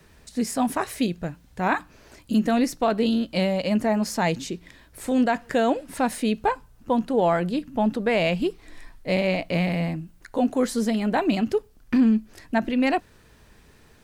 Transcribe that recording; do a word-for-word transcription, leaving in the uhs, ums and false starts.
instituição Fafipa, tá? Então, eles podem é, entrar no site fundacão fafipa ponto org ponto b r, é, é, concursos em andamento. Na primeira